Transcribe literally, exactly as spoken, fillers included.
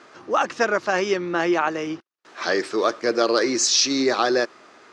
وأكثر رفاهية مما هي عليه، حيث أكد الرئيس شي على